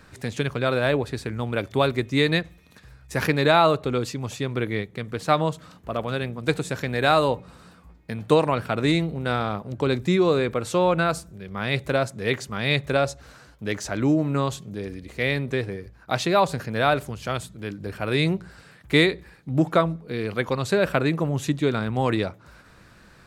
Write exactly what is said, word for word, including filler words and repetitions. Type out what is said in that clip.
Extensión Escolar de la EWOS es el nombre actual que tiene. Se ha generado, esto lo decimos siempre que, que empezamos, para poner en contexto, se ha generado en torno al jardín una, un colectivo de personas, de maestras, de ex maestras, de exalumnos, de dirigentes, de allegados en general, funcionarios del, del jardín, que buscan eh, reconocer al jardín como un sitio de la memoria.